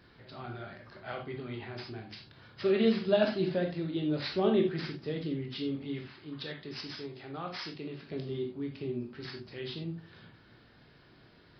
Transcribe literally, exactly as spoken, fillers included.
on the albedo enhancement. So it is less effective in the strongly precipitating regime if injected cysteine cannot significantly weaken precipitation.